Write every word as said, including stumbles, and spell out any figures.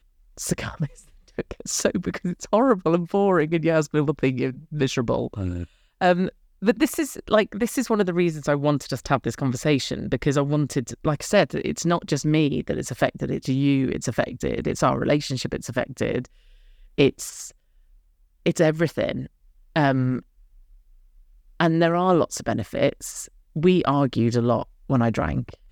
Sagamis don't get so because it's horrible and boring and your husband will think you're miserable. Um, but this is like this is one of the reasons I wanted us to have this conversation, because I wanted, like I said, it's not just me that it's affected, it's you it's affected, it's our relationship it's affected, it's it's everything. Um, and there are lots of benefits. We argued a lot when I drank.